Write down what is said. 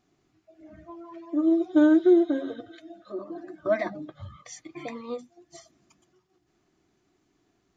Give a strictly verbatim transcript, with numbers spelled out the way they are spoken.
Hold on. Let me finish.